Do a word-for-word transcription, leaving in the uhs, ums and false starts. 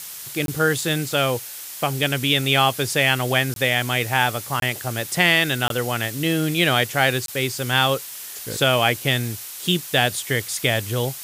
in person. So if I'm going to be in the office, say on a Wednesday, I might have a client come at ten, another one at noon. You know, I try to space them out so I can keep that strict schedule.